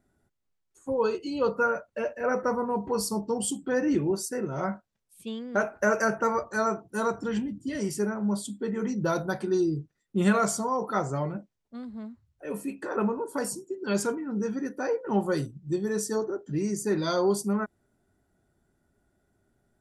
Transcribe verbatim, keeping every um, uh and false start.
Foi. E outra, é- ela estava numa posição tão superior, sei lá. Sim, Ela, ela, ela, tava, ela, ela transmitia isso, era uma superioridade naquele, em relação ao casal, né? uhum, Aí eu fiquei, caramba, não faz sentido não. Essa menina não deveria estar aí não, velho. Deveria ser outra atriz, sei lá, ou senão